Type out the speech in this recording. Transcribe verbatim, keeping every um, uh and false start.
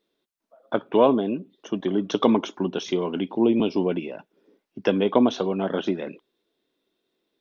Actualment s'utilitza com a explotació agrícola i masoveria, i també com a segona residència.